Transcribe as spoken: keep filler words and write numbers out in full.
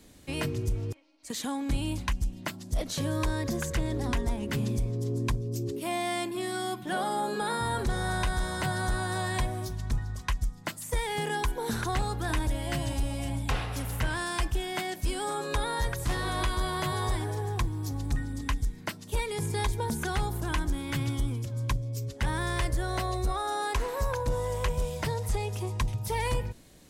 So show me that you understand, I like it. Can you blow my mind? Set off my whole body. If I give you my time, can you snatch my soul from it? I don't wanna wait. Come take it, take